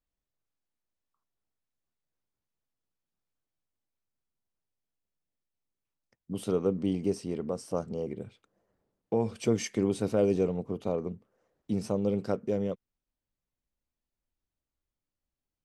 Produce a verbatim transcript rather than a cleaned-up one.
Bu sırada Bilge Sihirbaz sahneye girer. Oh çok şükür bu sefer de canımı kurtardım. İnsanların katliam yap...